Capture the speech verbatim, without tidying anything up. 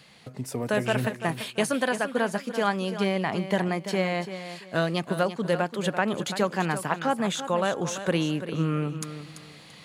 To je takže... perfektné. Ja som teraz akurát zachytila niekde na internete nejakú veľkú debatu, že pani učiteľka na základnej škole už pri... Mm,